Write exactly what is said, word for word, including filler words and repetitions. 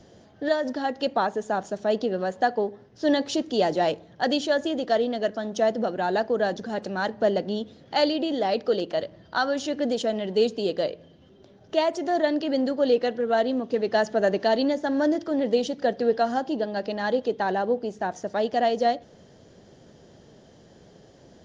राजघाट के पास साफ सफाई की व्यवस्था को सुनिश्चित किया जाए। अधिशासी अधिकारी नगर पंचायत बबराला को राजघाट मार्ग पर लगी एलईडी लाइट को लेकर आवश्यक दिशा निर्देश दिए गए। कैच द रन के बिंदु को लेकर प्रभारी मुख्य विकास पदाधिकारी ने संबंधित को निर्देशित करते हुए कहा कि गंगा किनारे के तालाबों की साफ सफाई कराई जाए।